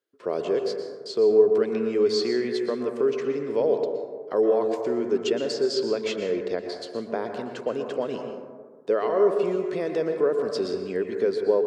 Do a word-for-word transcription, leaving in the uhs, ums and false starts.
projects, so we're bringing you a series from the First Reading Vault, our walk through the Genesis lectionary texts from back in twenty twenty. There are a few pandemic references in here because, well,